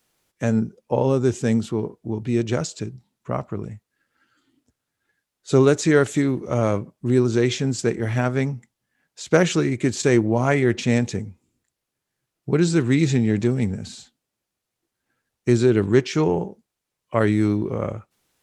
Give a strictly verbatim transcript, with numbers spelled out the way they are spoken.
and all other things will, will be adjusted properly. So let's hear a few uh, realizations that you're having. Especially, you could say why you're chanting. What is the reason you're doing this? Is it a ritual? Are you uh,